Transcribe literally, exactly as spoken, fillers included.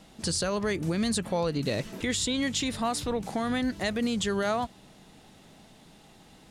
to celebrate Women's Equality Day. Here's Senior Chief Hospital Corpsman Ebony Jarrell